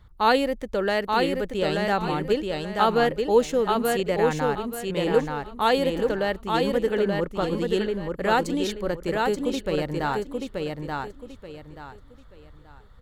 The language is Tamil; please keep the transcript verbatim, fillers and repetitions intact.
ஆயிரத்து தொள்ளாயிரத்து எழுபத்தி ஐந்தாம் ஆண்டில் அவர் ஓஷோவின் சீடரானார், மேலும் ஆயிரத்து தொள்ளாயிரத்து எண்பதுகளின் முற்பகுதியில் ராஜ்னீஷ்புரத்திற்கு குடிபெயர்ந்தார்.